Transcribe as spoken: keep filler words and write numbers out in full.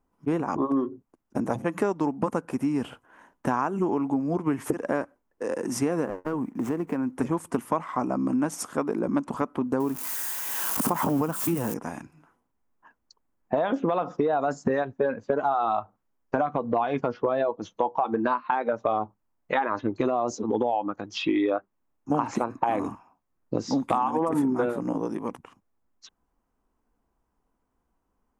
بيلعب. امم انت عشان كده ضرباتك كتير، تعلق الجمهور بالفرقة آه، زيادة قوي. لذلك ان انت شفت الفرحة لما الناس خد، لما انتوا خدتوا الدوري، فرحة مبالغ فيها يا جدعان. هي مش مبالغ فيها، بس هي الفرقه فرقه فرقه كانت ضعيفه شويه، ومش متوقع منها حاجه. ف يعني عشان كده بس الموضوع ما كانش احسن ممكن حاجه. اه، بس ممكن انا متفق معاك في فعموما النقطة دي برضو.